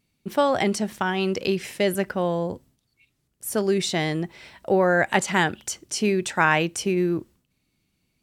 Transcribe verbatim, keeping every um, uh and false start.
and to find a physical solution or attempt to try to